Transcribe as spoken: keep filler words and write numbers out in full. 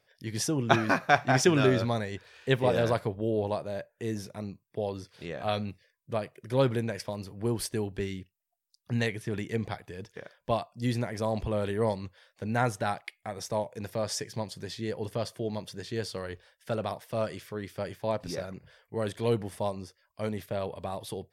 You can still lose. You can still no. lose money if like yeah. there's like a war like there is and was. Yeah. Um, like global index funds will still be negatively impacted. Yeah. But using that example earlier on, the NASDAQ at the start in the first six months of this year, or the first four months of this year, sorry, fell about thirty-three, thirty-five percent, yeah. whereas global funds only fell about sort of